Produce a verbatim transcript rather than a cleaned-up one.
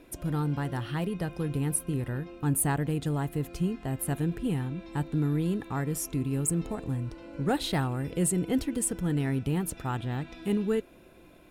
It's put on by the Heidi Duckler Dance Theater on Saturday, July fifteenth at seven p.m. at the Marine Artist Studios in Portland. Rush Hour is an interdisciplinary dance project in which